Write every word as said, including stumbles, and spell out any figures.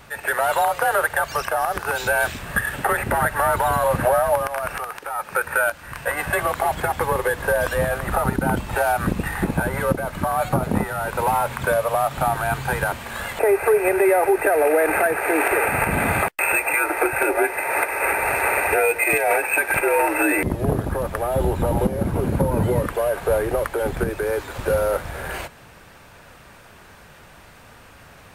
Mobile. I've done it a couple of times, and uh, push bike mobile as well, and all that sort of stuff. But uh, your signal pops up a little bit uh, there. You're probably about um, uh, you were about five by zero the last uh, the last time round, Peter. K three India Hotel, wind five three six. Thank you, the Pacific. Uh, K I six L Z. Walk across an oval somewhere. Push five watts, mate. So you're not doing too bad. Just, uh,